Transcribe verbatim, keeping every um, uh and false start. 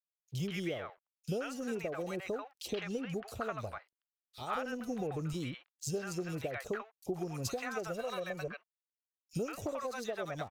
गिबियाव नों जोंनि दावबायनायखौ खेबनै बुक खालामबाय आरो नों बुंबावदों दि जों जोंनि गाइडखौ गुबुन मोनसे हानजाजों रानलायनांगोन। नों खर' गाज्रि जाबाय नामा?